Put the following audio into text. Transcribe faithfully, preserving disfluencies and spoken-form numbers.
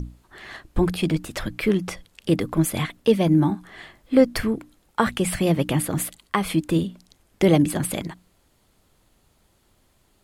ponctué de titres cultes et de concerts événements, le tout orchestré avec un sens affûté de la mise en scène.